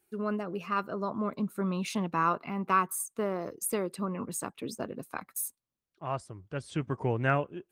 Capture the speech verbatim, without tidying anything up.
the one that we have a lot more information about, and that's the serotonin receptors that it affects. Awesome. That's super cool. Now,